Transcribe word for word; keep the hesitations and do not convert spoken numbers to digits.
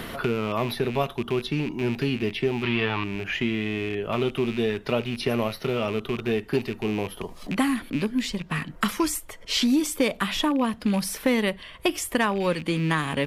că am servat cu toții întâi decembrie și alături de tradiția noastră, alături de cântecul nostru. Da, domnul Șerban, a fost și este așa o atmosferă extraordinară